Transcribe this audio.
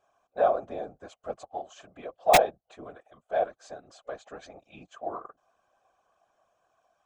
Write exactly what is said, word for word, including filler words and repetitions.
Now and then, this principle should be applied to an emphatic sentence by stressing each word.